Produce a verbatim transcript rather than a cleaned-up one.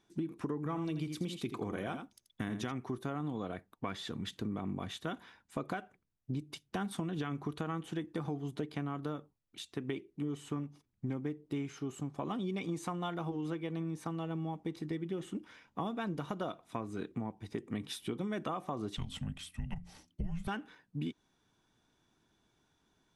Bir programla gitmiştik oraya. E, can kurtaran olarak başlamıştım ben başta. Fakat gittikten sonra can kurtaran sürekli havuzda kenarda işte bekliyorsun, nöbet değişiyorsun falan. Yine insanlarla havuza gelen insanlarla muhabbet edebiliyorsun. Ama ben daha da fazla muhabbet etmek istiyordum ve daha fazla çalışmak istiyordum. O yüzden bir